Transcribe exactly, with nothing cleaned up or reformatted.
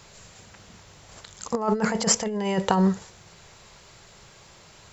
ладно хоть остальные там